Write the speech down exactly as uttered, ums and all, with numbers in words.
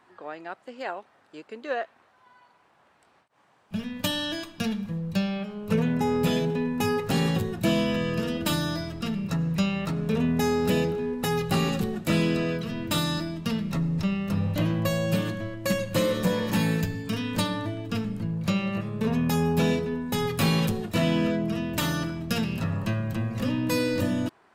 going up the hill. You can do it.